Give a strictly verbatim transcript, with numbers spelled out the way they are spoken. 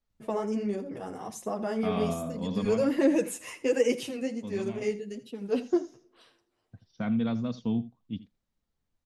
falan inmiyorum yani asla. Ben ya Aa, Mayıs'ta o gidiyorum zaman evet, ya da Ekim'de o gidiyorum, zaman Eylül Ekim'de. sen biraz daha soğuk ik-